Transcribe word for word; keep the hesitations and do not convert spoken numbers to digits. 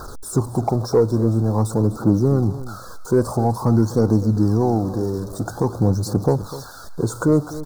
Surtout comme tu as dit les générations les plus jeunes, peut-être en train de faire des vidéos ou des TikTok, moi je sais pas. Est-ce que